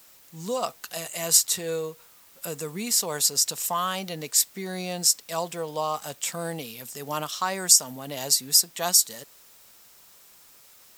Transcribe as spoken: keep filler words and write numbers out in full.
look as to uh, the resources to find an experienced elder law attorney if they want to hire someone, as you suggested.